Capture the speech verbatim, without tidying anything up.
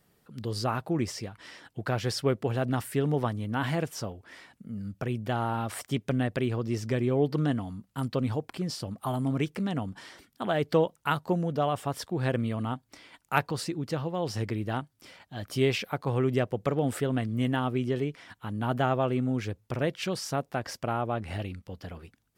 do zákulisia, ukáže svoj pohľad na filmovanie, na hercov, pridá vtipné príhody s Gary Oldmanom, Anthony Hopkinsom, Alanom Rickmanom, ale aj to, ako mu dala facku Hermiona, ako si uťahoval z Hagrida, tiež ako ho ľudia po prvom filme nenávideli a nadávali mu, že prečo sa tak správa k Harrym Potterovi.